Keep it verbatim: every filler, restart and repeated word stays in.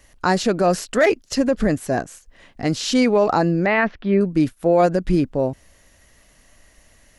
I shall go straight to the princess, and she will unmask you before the people."